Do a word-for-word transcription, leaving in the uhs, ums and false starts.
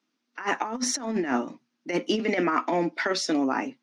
I also know that even in my own personal life,